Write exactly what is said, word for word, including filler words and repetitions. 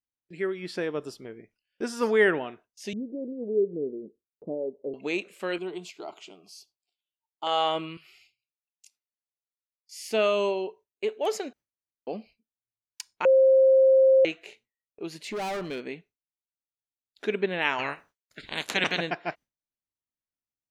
hear what you say about this movie. This is a weird one. So you gave me a weird movie called Await Further Instructions. Um, so it wasn't I, like it was a two-hour movie. Could have been an hour. And it could have been an